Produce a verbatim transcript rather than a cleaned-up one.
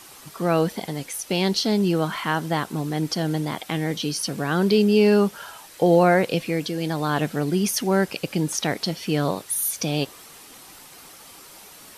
growth and expansion, you will have that momentum and that energy surrounding you. Or if you're doing a lot of release work, it can start to feel stagnant.